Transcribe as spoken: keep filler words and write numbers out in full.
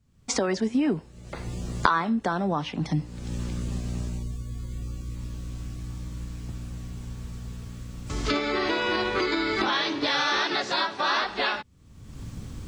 Stories with you. I'm Donna Washington.